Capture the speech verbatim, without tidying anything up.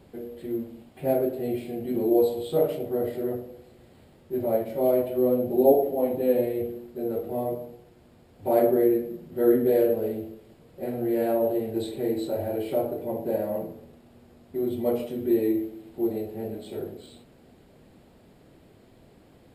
to cavitation due to loss of suction pressure. If I tried to run below point A, then the pump vibrated very badly, and in reality, in this case, I had to shut the pump down. It was much too big for the intended service.